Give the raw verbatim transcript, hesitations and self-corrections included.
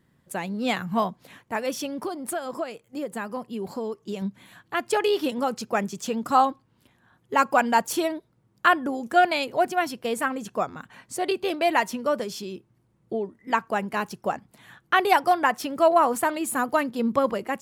知影吼，大家先困做伙，你就知影讲有好用。啊，祝你幸福一罐一千块，六罐六千。啊，如果呢，我即摆是加送你一罐嘛，所以你顶买六千块，就是有六罐加一罐。啊，你若讲六千块，我有送你三罐金宝贝甲